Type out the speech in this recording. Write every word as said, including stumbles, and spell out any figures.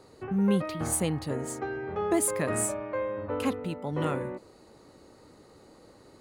Meaty centres. Biscuits. Cat people know.